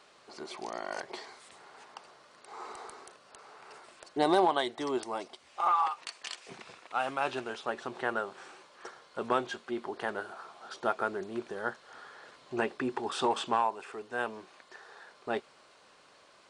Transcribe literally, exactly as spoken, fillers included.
Is this work? And then what I do is like, ah, I imagine there's like some kind of, a bunch of people kind of stuck underneath there. Like people so small that for them, like,